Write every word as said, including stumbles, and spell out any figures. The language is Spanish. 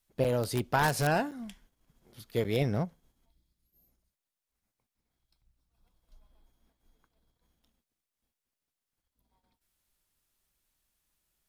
Pero si pasa, pues qué bien, ¿no?